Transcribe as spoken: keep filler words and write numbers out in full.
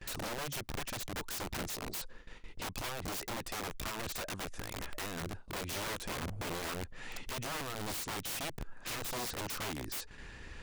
Luigi purchased books and pencils. He applied his imitative powers to everything, and, like Giotto, when young, he drew relentlessly cheap houses and trees.